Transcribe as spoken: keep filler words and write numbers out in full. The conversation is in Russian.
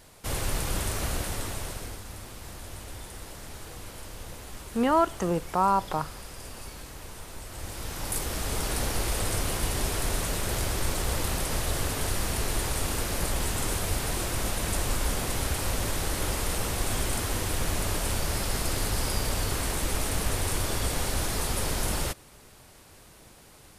Мертвый папа.